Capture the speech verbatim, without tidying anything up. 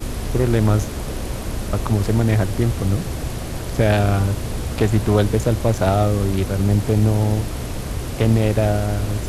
problemas a cómo se maneja el tiempo, ¿no? O sea, que si tú vuelves al pasado y realmente no generas